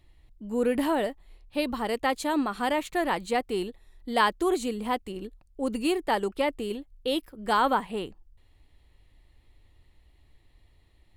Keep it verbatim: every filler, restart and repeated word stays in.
गुरढळ हे भारताच्या महाराष्ट्र राज्यातील लातूर जिल्ह्यातील उदगीर तालुक्यातील एक गाव आहे.